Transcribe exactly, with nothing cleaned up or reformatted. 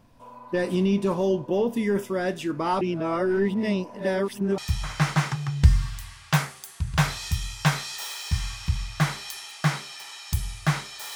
that you need to hold both of your threads, your bobbin,